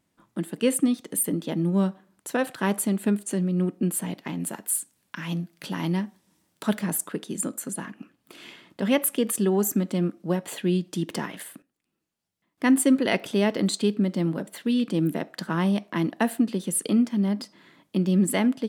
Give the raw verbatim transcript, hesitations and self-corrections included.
Und vergiss nicht, es sind ja nur zwölf, dreizehn, fünfzehn Minuten Zeiteinsatz. Ein kleiner Podcast-Quickie sozusagen. Doch jetzt geht's los mit dem Web drei Deep Dive. Ganz simpel erklärt entsteht mit dem Web drei, dem Web drei, ein öffentliches Internet, in dem sämtliche